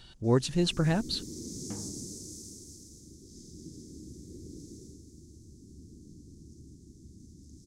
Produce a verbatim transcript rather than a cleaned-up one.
Words of his, perhaps?